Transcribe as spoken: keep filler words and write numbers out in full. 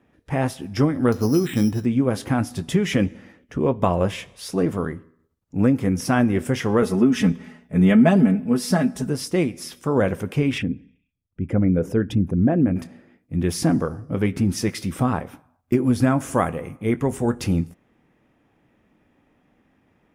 passed joint resolution to the U S Constitution to abolish slavery. Lincoln signed the official resolution, and the amendment was sent to the states for ratification, becoming the thirteenth Amendment in December of eighteen sixty-five. It was now Friday, April fourteenth,